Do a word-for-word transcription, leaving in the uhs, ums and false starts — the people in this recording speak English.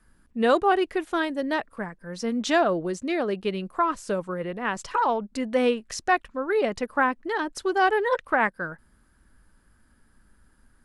Nobody could find the nutcrackers, and Joe was nearly getting cross over it and asked how did they expect Maria to crack nuts without a nutcracker.